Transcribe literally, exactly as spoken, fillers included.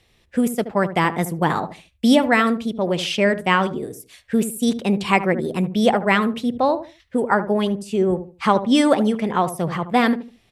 who support that as well. Be around people with shared values, who seek integrity, and be around people who are going to help you, and you can also help them.